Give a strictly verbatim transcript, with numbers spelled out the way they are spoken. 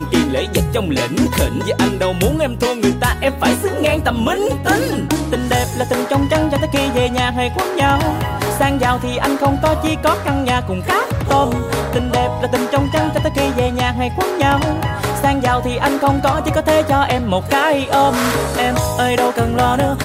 Tiền lễ vật trong lĩnh khỉnh, và anh đâu muốn em thua người ta, em phải xứng ngang tầm minh tinh. Tình đẹp là tình trong trắng cho tới khi về nhà hay quấn nhau. Sang giàu thì anh không có, chỉ có căn nhà cùng cát tôm. Tình đẹp là tình trong trắng cho tới khi về nhà hay quấn nhau. Sang giàu thì anh không có, chỉ có thể cho em một cái ôm. Em ơi đâu cần lo nữa,